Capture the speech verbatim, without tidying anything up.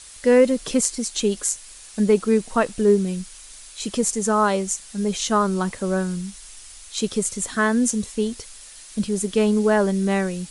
Gerda kissed his cheeks, and they grew quite blooming. She kissed his eyes, and they shone like her own. She kissed his hands and feet, and he was again well and merry,